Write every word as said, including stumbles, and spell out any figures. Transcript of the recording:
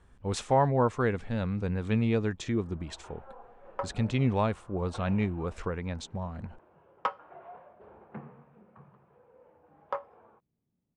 I was far more afraid of him than of any other two of the beast folk. His continued life was, I knew, a threat against mine.